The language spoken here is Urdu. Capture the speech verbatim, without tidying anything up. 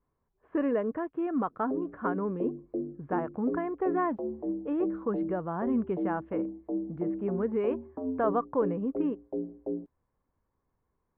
سری لنکا کے مقامی کھانوں میں ذائقوں کا امتزاج ایک خوشگوار انکشاف ہے جس کی مجھے توقع نہیں تھی۔